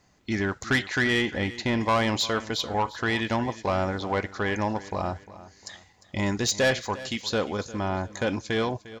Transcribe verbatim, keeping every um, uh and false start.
either pre-create a ten volume surface or create it on the fly. There's a way to create it on the fly. And this dashboard keeps up with my cut and fill.